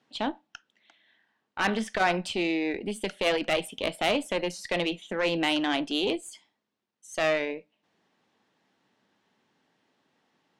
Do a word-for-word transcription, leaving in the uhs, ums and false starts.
I'm just going to, this is a fairly basic essay, so there's just going to be three main ideas. So